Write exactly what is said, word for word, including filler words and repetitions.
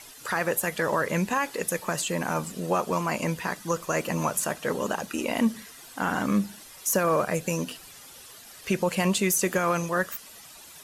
private sector or impact. It's a question of what will my impact look like and what sector will that be in. Um, so I think people can choose to go and work